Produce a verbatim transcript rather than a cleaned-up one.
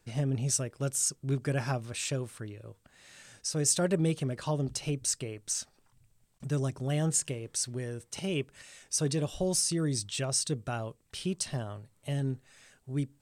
him and he's like, let's, we've got to have a show for you. So I started making, I call them tapescapes. They're like landscapes with tape. So I did a whole series just about P-Town. And we